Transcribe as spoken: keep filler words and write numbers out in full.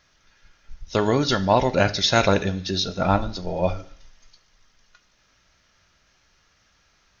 The roads are modeled after satellite images of the islands of Oahu.